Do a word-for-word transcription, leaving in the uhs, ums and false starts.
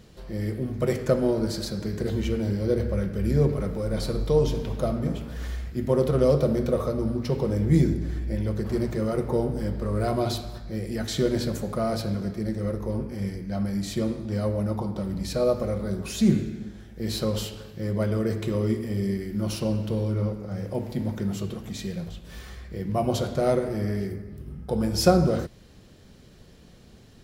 Eh, un préstamo de sesenta y tres millones de dólares para el periodo para poder hacer todos estos cambios. Y por otro lado también trabajando mucho con el B I D en lo que tiene que ver con eh, programas eh, y acciones enfocadas en lo que tiene que ver con eh, la medición de agua no contabilizada para reducir esos eh, valores que hoy eh, no son todos los eh, óptimos que nosotros quisiéramos. Eh, vamos a estar eh, comenzando a